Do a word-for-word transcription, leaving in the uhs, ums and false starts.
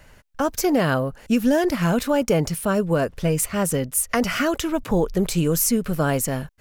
Up to now, you've learned how to identify workplace hazards and how to report them to your supervisor.